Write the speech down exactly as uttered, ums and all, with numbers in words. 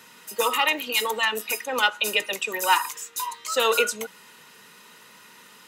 go ahead and handle them, pick them up, and get them to relax. So it's